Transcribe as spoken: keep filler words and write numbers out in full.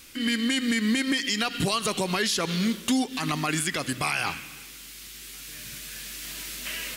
Mimi mimi mimi inapoanza kwa maisha mtu anamalizika vibaya.